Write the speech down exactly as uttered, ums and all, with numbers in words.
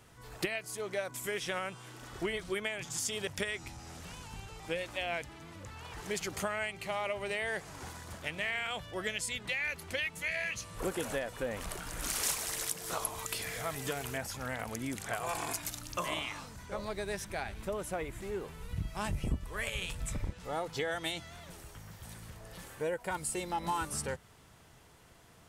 Dad still got the fish on. We, we managed to see the pig that uh, Mister Prine caught over there. And now we're gonna see Dad's pig fish. Look at that thing. Oh, okay, I'm done messing around with you, pal. Oh, oh. Come look at this guy. Tell us how you feel. I feel great. Well, Jeremy, better come see my monster.